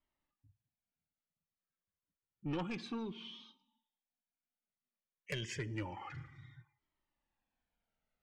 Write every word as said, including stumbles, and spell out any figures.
No Jesús, el Señor.